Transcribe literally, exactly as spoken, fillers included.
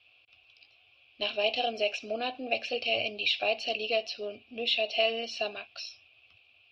Nach weiteren sechs Monaten wechselte er in die Schweizer Liga zu Neuchâtel Xamax.